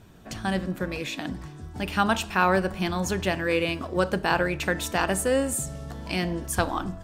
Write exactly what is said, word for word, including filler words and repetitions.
A ton of information, like how much power the panels are generating, what the battery charge status is, and so on.